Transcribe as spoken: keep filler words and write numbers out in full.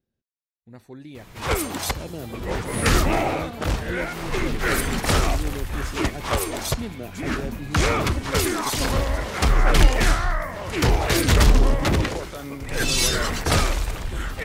Una follia. أمامك مما حياته